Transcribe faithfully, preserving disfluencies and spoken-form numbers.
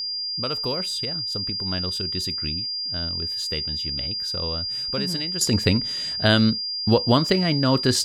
But of course, yeah, some people might also disagree uh, with the statements you make. So, uh, but mm-hmm. it's an interesting thing. Um, what, one thing I noticed